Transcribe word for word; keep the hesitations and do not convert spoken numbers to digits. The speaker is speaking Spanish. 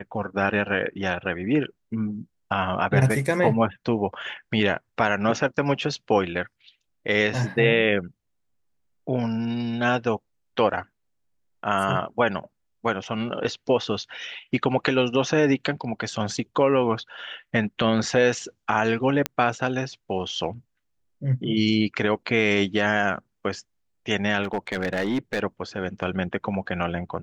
recordar y a, re- y a revivir, mm, a, a ver de cómo Platícame. estuvo. Mira, para no hacerte mucho spoiler, es Ajá, de una doctora. sí. Ah, bueno, bueno, son esposos y como que los dos se dedican como que son psicólogos. Entonces, algo le pasa al esposo Ujú. y creo que ella pues tiene algo que ver ahí, pero pues eventualmente como que no la